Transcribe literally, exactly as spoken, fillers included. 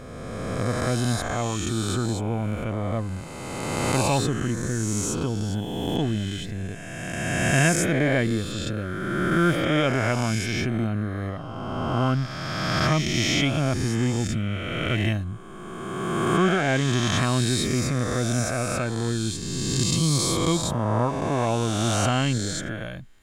Residence power to assert his will on the federal government. But it's also pretty clear that he still doesn't fully understand it. And that's the big idea for today. Here are three other headlines that should be on your radar. One, Trump is shaking up his legal team again. Further adding to the challenges facing the president's outside lawyers, the team's spokesman, Mark Corallo, resigned yesterday.